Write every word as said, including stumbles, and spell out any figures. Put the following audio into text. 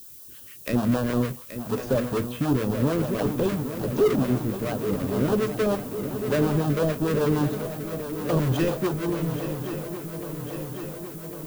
And you know, the fact that you don't know, like they didn't disrespect it. And other stuff that was in Black Widow is objectively